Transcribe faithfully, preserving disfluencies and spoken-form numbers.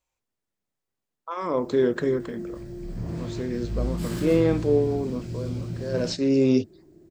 Ah, ok, ok, ok, bro. Entonces vamos con tiempo, nos podemos quedar así